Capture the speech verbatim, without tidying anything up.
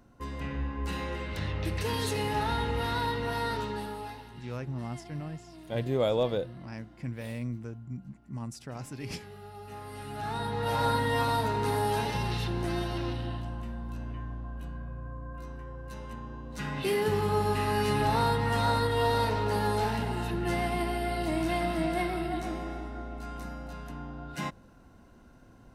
Do you like my monster noise? I do. I love it. Am I conveying the monstrosity?